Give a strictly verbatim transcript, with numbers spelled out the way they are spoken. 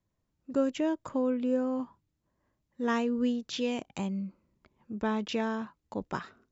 George Collyer Lai Weijie and Balraj Gopal